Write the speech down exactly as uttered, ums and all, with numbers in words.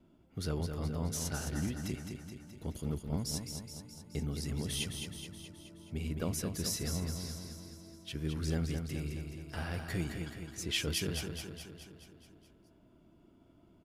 Nous avons tendance à lutter contre nos pensées et nos émotions. Mais dans cette séance, je vais vous inviter à accueillir ces choses-là.